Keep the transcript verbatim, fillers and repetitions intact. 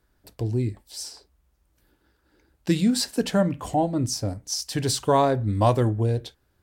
beliefs. The use of the term common sense to describe mother wit